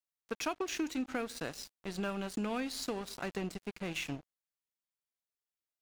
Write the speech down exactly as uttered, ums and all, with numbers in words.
The troubleshooting process is known as noise source identification.